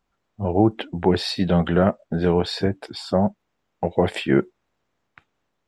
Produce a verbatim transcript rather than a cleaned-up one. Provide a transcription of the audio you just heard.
Route Boissy d'Anglas, zéro sept, cent Roiffieux